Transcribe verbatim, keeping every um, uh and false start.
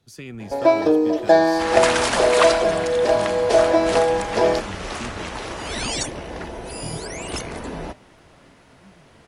seeing these photos because